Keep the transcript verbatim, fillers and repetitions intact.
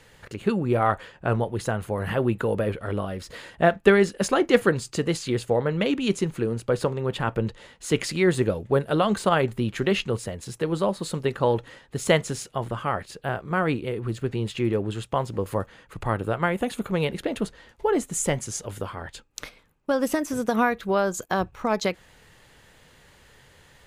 who we are and what we stand for and how we go about our lives. Uh, there is a slight difference to this year's form, and maybe it's influenced by something which happened six years ago, when alongside the traditional census there was also something called the Census of the Heart. Uh, Mary, uh, who's with me in studio, was responsible for, for part of that. Mary, thanks for coming in. Explain to us, what is the Census of the Heart? Well, the Census of the Heart was a project